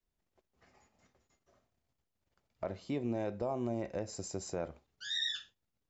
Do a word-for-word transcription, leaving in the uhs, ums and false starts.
архивные данные ссср